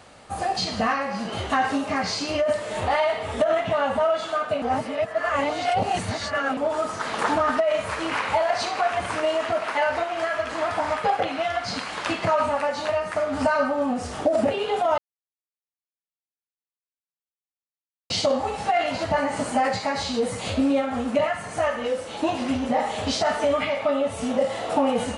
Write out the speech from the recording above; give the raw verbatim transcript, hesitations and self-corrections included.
Santidade, aqui em Caxias, é, dando aquelas aulas de matemática da estamos, uma vez que ela tinha um conhecimento, ela dominava de uma forma tão brilhante que causava admiração dos alunos. O brilho no olho. Estou muito feliz de estar nessa cidade de Caxias e minha mãe, graças a Deus, em vida, está sendo reconhecida com esse